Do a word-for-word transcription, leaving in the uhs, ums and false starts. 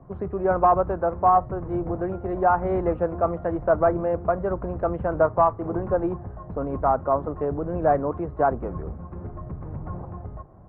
ख़ुशी चूंडण बाबति दरख़्वास्त जी ॿुधणी थी रही आहे। इलेक्शन कमिश्नर जी सरबराही में पंज रुकनी कमीशन दरख़्वास्त जी ॿुधणी कंदी। सुन्नी इत्तेहाद काउंसिल खे ॿुधणी लाइ नोटिस जारी कयो वियो।